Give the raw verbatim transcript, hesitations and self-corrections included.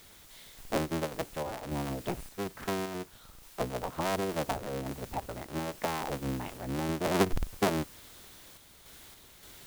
opened the store, and then I guess we called a little hobby, like I really into peppermint mocha, as you might remember from